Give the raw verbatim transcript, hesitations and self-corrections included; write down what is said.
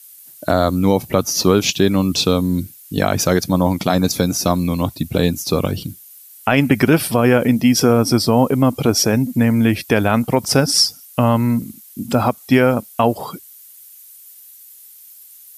ähm, nur auf Platz zwölf stehen und ähm, ja, ich sage jetzt mal noch ein kleines Fenster haben, nur noch die Play-ins zu erreichen. Ein Begriff war ja in dieser Saison immer präsent, nämlich der Lernprozess. Ähm, da habt ihr auch